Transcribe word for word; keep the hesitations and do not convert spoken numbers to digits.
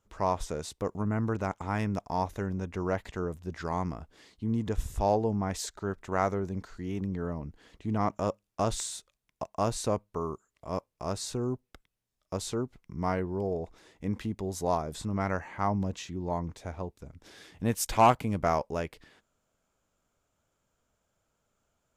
process, but remember that I am the author and the director of the drama. You need to follow my script rather than creating your own. Do not uh, us uh, usurp or uh, usurp usurp my role in people's lives, no matter how much you long to help them. And it's talking about like